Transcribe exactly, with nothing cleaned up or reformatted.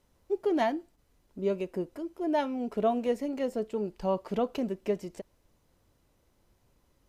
끈끈한 미역의 그 끈끈함 그런 게 생겨서 좀 더 그렇게 느껴지지.